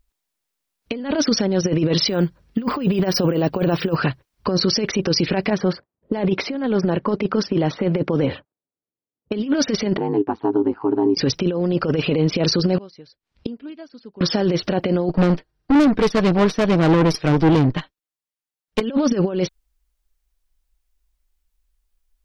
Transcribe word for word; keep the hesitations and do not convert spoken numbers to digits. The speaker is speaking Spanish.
Él narra sus años de diversión, lujo y vida sobre la cuerda floja, con sus éxitos y fracasos, la adicción a los narcóticos y la sed de poder. El libro se centra en el pasado de Jordan y su estilo único de gerenciar sus negocios, incluida su sucursal de Stratton Oakmont, una empresa de bolsa de valores fraudulenta. El Lobos de Wall Street